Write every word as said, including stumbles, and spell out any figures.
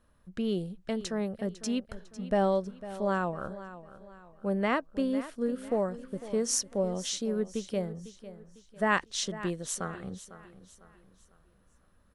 B. Entering a deep-belled flower. When that bee flew forth with his spoil, she would begin. That should be the sign.